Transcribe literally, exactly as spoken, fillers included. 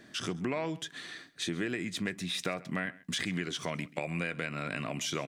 is geblowd. Ze willen iets met die stad, maar misschien willen ze gewoon die panden hebben en, en Amsterdam